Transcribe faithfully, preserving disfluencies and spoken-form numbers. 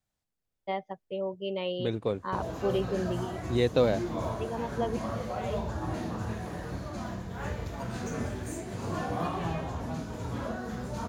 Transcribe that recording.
रह सकते हो कि नहीं। बिल्कुल। आप पूरी जिंदगी, ये तो है। शादी का मतलब ही तो है ही।